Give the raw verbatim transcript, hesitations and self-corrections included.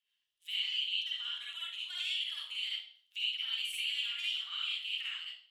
வேலையை வீட்டுல பாக்குறப்போ நிம்மதியா இருக்க முடியல. வீட்டு வேலையை செய்யறதுனால என் மாமியார் கேட்கறாங்க.